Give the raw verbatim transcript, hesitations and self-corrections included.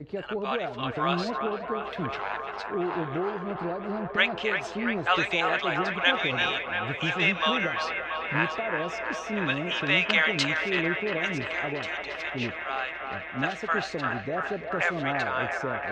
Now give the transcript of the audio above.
Que acordo é, não tem nenhum acordo que eu fiz. O, o Boulos, no outro lado, não tem acordinhos que o pessoal está dizendo que tem acordo. É difícil a gente mudar. Me parece que sim, né? Tem um componente eleitoral nisso. Agora, Felipe, nessa questão de déficit habitacional, etcétera,